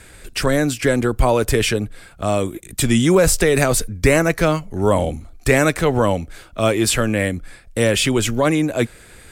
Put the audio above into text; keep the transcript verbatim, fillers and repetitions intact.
transgender politician uh, to the U S State House, Danica Roem. Danica Roem uh, is her name. Uh, she was running a